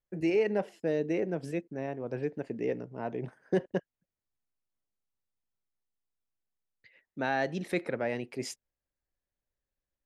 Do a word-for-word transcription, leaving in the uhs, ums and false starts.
دقيقنا في دقيقنا في زيتنا يعني والّا زيتنا في دقيقنا، ما علينا. ما دي الفكرة بقى يعني كريس